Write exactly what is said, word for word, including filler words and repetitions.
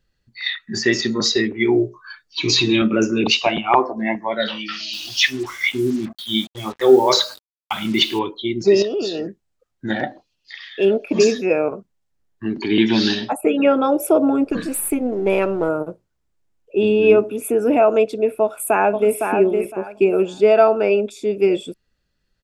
Não sei se você viu que o cinema brasileiro está em alta, né? Agora, no último filme que ganhou até o Oscar, Ainda Estou Aqui, não sei Sim. se você... Né? Incrível. Incrível, né? Assim, eu não sou muito de cinema. E uhum. eu preciso realmente me forçar a ver filme, porque eu geralmente vejo